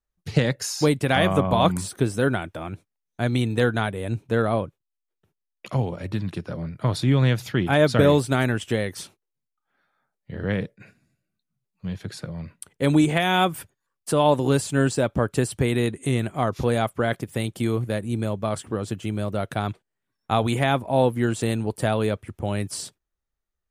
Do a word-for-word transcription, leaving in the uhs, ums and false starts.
picks. Wait, did I have um, the Bucks? Because they're not done. I mean, they're not in. They're out. Oh, I didn't get that one. Oh, so you only have three. I have Sorry. Bills, Niners, Jags. You're right. Let me fix that one. And we have, to all the listeners that participated in our playoff bracket, thank you. That email, boxbros at gmail dot com. Uh, we have all of yours in. We'll tally up your points.